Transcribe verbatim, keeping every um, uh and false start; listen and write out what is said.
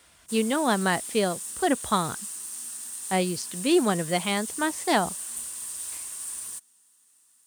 You know I might feel put upon. I used to be one of the hands myself.